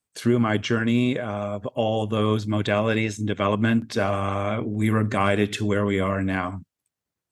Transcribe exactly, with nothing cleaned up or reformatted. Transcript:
through my journey of all those modalities and development, uh, we were guided to where we are now.